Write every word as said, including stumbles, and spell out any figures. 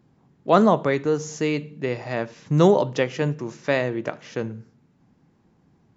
One operator said they have no objection to fare reduction